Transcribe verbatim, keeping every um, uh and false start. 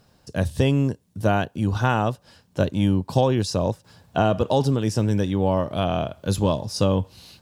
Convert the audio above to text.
a thing that you have, that you call yourself, uh, but ultimately something that you are uh, as well. So